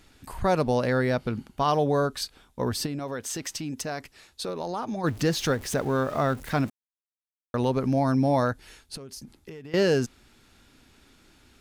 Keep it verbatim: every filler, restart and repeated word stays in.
incredible area up in Bottle Works, what we're seeing over at sixteen Tech. So a lot more districts that we're are kind of a little bit more and more. So it's it is